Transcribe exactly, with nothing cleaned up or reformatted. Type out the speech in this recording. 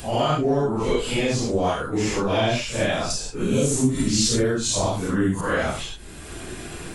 On board were put cans of water, which were lashed fast. Enough food could be spared to stop the new craft.